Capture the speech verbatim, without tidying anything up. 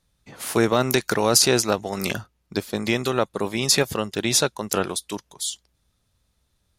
Fue Ban de Croacia-Eslavonia, defendiendo la provincia fronteriza contra los turcos.